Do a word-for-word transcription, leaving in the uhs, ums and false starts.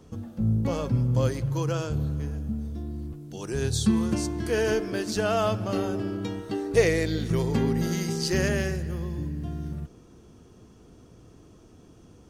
Pampa y coraje, por eso es que me llaman el orillero.